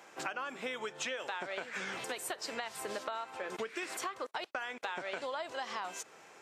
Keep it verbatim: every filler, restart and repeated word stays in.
And I'm here with Jill. Barry, to make such a mess in the bathroom. With this tackle, bang, Barry, all over the house.